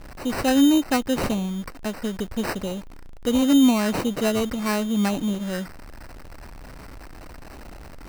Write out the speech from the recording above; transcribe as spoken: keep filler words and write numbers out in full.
She suddenly felt ashamed of her duplicity, but even more she dreaded how he might meet her.